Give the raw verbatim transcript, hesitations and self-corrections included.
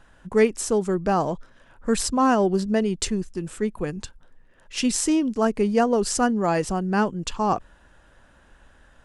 great silver bell, her smile was many-toothed and frequent. She seemed like a yellow sunrise on mountain top.